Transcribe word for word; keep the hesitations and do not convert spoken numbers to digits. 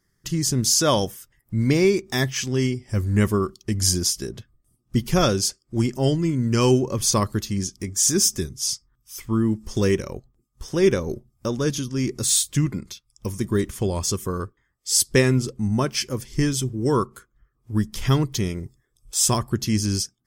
himself may actually have never existed, because we only know of Socrates' existence through Plato. Plato, allegedly a student of the great philosopher, spends much of his work recounting Socrates'